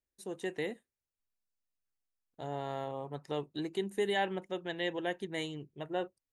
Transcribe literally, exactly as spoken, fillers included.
सोचे थे। आ, मतलब लेकिन फिर यार मतलब मैंने बोला कि नहीं मतलब